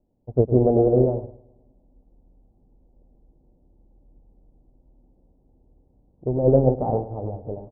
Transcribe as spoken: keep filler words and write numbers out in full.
สือพิมพ์วันนี้หรือยังรู้ไหมเรื่องการอ่านข่าวใหญ่ไปแล้ว